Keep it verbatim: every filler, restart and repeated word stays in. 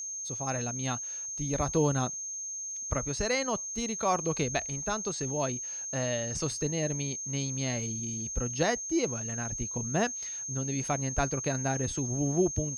posso fare la mia tiratona proprio sereno. Ti ricordo che, beh, intanto se vuoi eh, sostenermi nei miei progetti e vuoi allenarti con me, non devi fare nient'altro che andare su w w w punto